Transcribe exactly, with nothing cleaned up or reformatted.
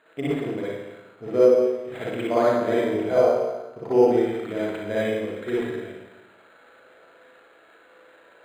Instantly, as though it had divine name of help, the Corvius began to name and appeal to him.